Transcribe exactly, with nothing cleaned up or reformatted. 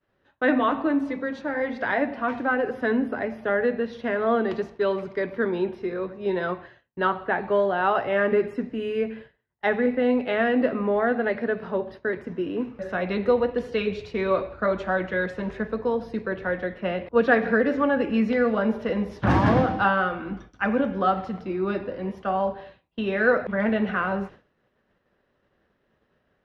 My mock one supercharged, I have talked about it since I started this channel, and it just feels good for me to, you know, knock that goal out and it to be everything and more than I could have hoped for it to be. So I did go with the Stage two Pro Charger Centrifugal Supercharger Kit, which I've heard is one of the easier ones to install. Um, I would have loved to do the install here. Brandon has